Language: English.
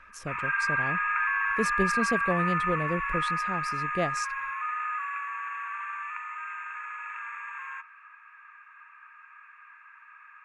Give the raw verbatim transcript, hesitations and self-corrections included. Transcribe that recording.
Cedric, said I. This business of going into another person's house as a guest.